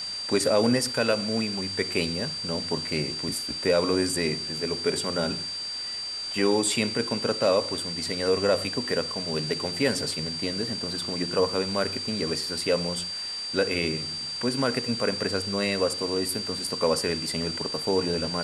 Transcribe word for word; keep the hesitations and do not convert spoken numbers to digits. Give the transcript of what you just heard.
Pues a una escala muy, muy pequeña, ¿no? Porque pues te hablo desde, desde lo personal. Yo siempre contrataba pues un diseñador gráfico que era como el de confianza, ¿sí me entiendes? Entonces como yo trabajaba en marketing y a veces hacíamos la- eh, pues marketing para empresas nuevas, todo esto, entonces tocaba hacer el diseño del portafolio, de la marca